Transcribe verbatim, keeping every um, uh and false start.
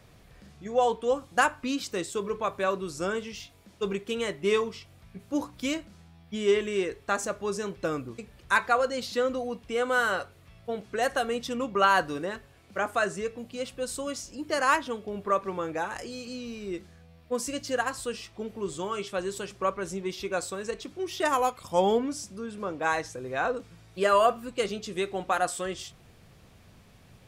E o autor dá pistas sobre o papel dos anjos, sobre quem é Deus e por que que ele está se aposentando. E acaba deixando o tema completamente nublado, né? Para fazer com que as pessoas interajam com o próprio mangá e, e consiga tirar suas conclusões, fazer suas próprias investigações. É tipo um Sherlock Holmes dos mangás, tá ligado? E é óbvio que a gente vê comparações